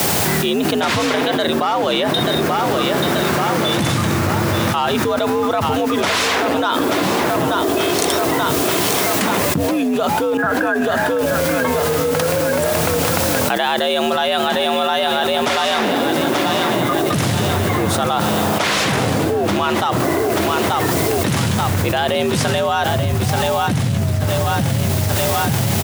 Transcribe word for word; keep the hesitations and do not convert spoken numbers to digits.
Ini kenapa mereka dari bawah ya? Dari bawah ya? Dari bawah ya? Ah, itu ada beberapa mobil. Kena, kena, kena. Wih, nggak kena, nggak kena. Ada ada yang melayang, ada yang melayang, ada yang melayang, ada yang melayang. Uh, salah. Uh, mantap, mantap, mantap. Tidak ada yang bisa lewat, ada yang bisa lewat, bisa lewat, bisa lewat.